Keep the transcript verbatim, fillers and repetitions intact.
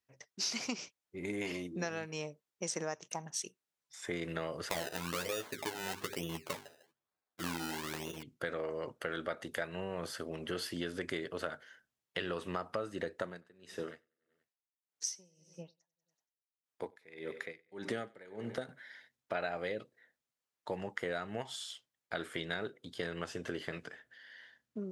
No lo Y niego, es el Vaticano, sí. sí, no, o sea, Andorra es como muy pequeñito. Y, pero, pero el Vaticano, según yo, sí es de que, o sea, en los mapas directamente ni se ve. Sí, es cierto. Ok, ok. Última pregunta para ver cómo quedamos al final y quién es más inteligente.